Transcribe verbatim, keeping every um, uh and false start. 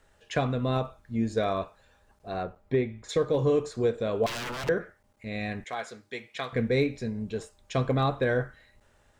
chum them up, use uh, uh, big circle hooks with a wire, and try some big chunking baits and just chunk them out there.